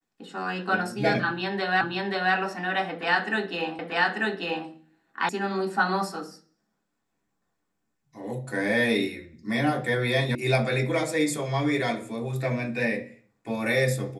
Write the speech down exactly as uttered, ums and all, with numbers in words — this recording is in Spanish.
que yo he conocido también de, ver, también de verlos en obras de teatro y que, de teatro y que hicieron muy famosos. Ok, mira qué bien. Y la película se hizo más viral, fue justamente por eso,